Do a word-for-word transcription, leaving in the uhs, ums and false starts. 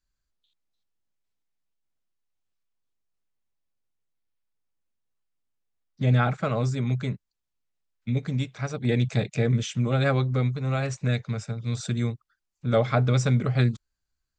يعني عارفه انا قصدي، ممكن ممكن دي تتحسب يعني ك... ك مش بنقول عليها وجبه، ممكن نقول عليها سناك مثلا في نص اليوم. لو حد مثلا بيروح